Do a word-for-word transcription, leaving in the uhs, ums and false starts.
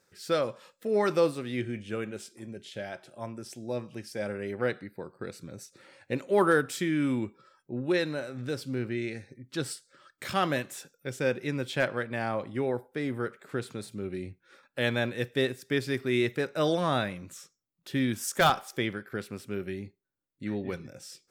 So, for those of you who joined us in the chat on this lovely Saturday right before Christmas, in order to win this movie, just comment, I said, in the chat right now, your favorite Christmas movie. And then if it's basically, if it aligns to Scott's favorite Christmas movie, you will win this.